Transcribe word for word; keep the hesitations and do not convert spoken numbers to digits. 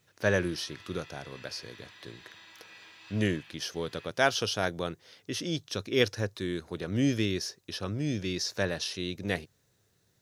Felelősség tudatáról beszélgettünk. Nők is voltak a társaságban, és így csak érthető, hogy a művész és a művész feleség nehéz.